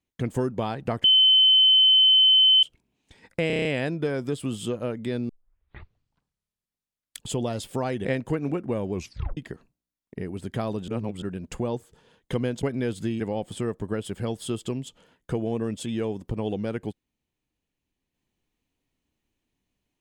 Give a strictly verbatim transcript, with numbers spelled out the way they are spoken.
conferred by Doctor And uh, this was, uh, again, so last Friday. And Quentin Whitwell was speaker. It was the college one hundred twelfth commenced. Quentin is the officer of Progressive Health Systems, co-owner and C E O of the Panola Medical